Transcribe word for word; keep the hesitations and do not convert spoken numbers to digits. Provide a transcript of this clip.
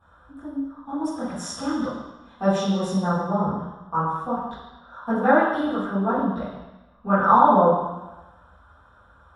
then almost like a scandal, if she was seen alone, on foot, on the very eve of her wedding day, when all